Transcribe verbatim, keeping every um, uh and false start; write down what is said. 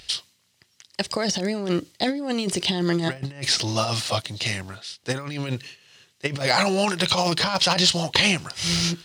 Of course, everyone everyone needs a camera now. Rednecks love fucking cameras. They don't even... They be like, I don't want it to call the cops. I just want cameras.